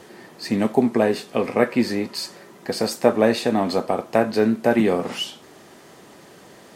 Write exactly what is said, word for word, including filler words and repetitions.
si no compleix els requisits que s'estableixen als apartats anteriors.